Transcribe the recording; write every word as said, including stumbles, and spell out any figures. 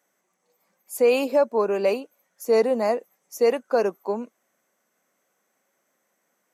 செய்க பொருளைச் செறுநர் செருக்கறுக்கும்